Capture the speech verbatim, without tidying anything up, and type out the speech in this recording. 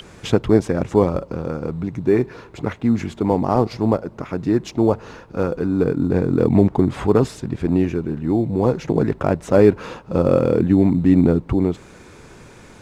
باش التوانسه يعرفوها بالكدا، باش نحكيو جوستومون معاهم شنو هما التحديات، شنو هو ممكن الفرص اللي في النيجر اليوم، وشنو هو اللي قاعد صاير اليوم بين تونس